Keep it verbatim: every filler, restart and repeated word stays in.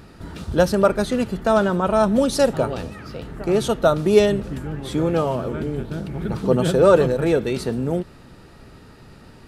Las embarcaciones que estaban amarradas muy cerca. Ah, bueno, sí. Que eso también, si uno, los conocedores de río te dicen nunca.